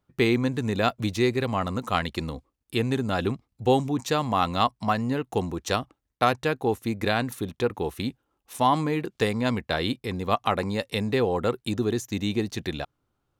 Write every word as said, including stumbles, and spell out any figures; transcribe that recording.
Payment നില വിജയകരമാണെന്ന് കാണിക്കുന്നു, എന്നിരുന്നാലും ബോംബൂച്ച മാങ്ങ മഞ്ഞൾ kombucha, Tata coffee grand filter coffee, farm made തേങ്ങാ മിഠായി എന്നിവ അടങ്ങിയ എന്റെ ഓർഡർ ഇതുവരെ സ്ഥിരീകരിച്ചിട്ടില്ല.